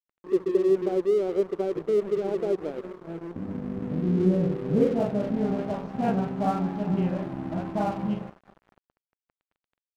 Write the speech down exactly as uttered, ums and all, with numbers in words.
Is de leven bij weer rond de vijfenzeventig jaar tijdwijd. U weet dat natuurlijk als kennis, dames en heren, het gaat niet